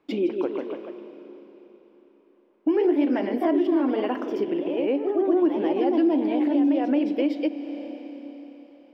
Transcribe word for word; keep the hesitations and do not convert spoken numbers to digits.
جيد كل ومن غير ما ننسى باش نعمل رقتي بالكدا وثنايا دو مانيير ما يبداش